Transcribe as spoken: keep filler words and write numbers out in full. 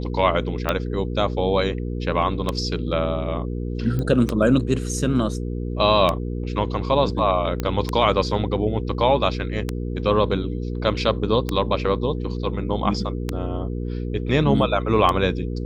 متقاعد ومش عارف ايه وبتاع، فهو ايه مش هيبقى عنده نفس ال هم كانوا مطلعينه كبير في السن اصلا. اه عشان هو كان خلاص بقى كان متقاعد اصلا، هم جابوه من التقاعد عشان ايه يدرب الكام شاب دوت الاربع شباب دوت ويختار منهم احسن آه اتنين هم اللي عملوا العمليه دي.